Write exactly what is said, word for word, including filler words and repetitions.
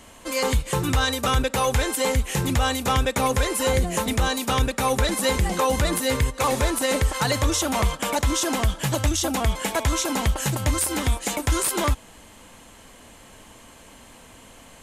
Nimbani bambe kauvenze, nimbani bambe kauvenze, nimbani bambe kauvenze, kauvenze, kauvenze. Allez touche-moi, touche-moi, touche-moi, touche-moi, doucement, doucement.